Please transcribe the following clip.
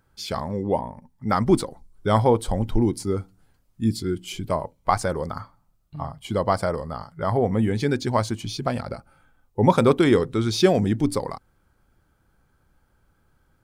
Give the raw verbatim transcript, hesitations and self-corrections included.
想往南部走，然后从图鲁兹一直去到巴塞罗那啊，去到巴塞罗那。然后我们原先的计划是去西班牙的，我们很多队友都是先我们一步走了。